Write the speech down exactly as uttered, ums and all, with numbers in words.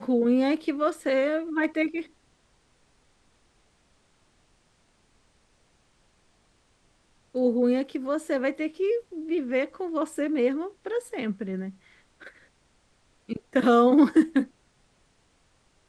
ruim é que você vai ter que. O ruim é que você vai ter que viver com você mesmo para sempre, né? Então,